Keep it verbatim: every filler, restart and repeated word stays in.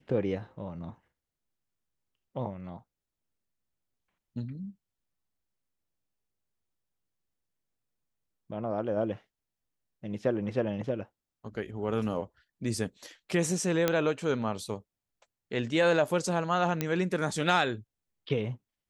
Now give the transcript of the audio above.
Historia, oh no, oh no. Ujú. Bueno, dale, dale. Iniciala, iniciala, iniciala. Ok, jugar de nuevo. Dice, ¿qué se celebra el ocho de marzo? El Día de las Fuerzas Armadas a nivel internacional. ¿Qué?